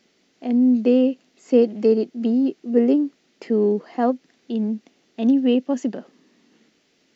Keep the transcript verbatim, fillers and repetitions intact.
and they said they'd be willing to help in any way possible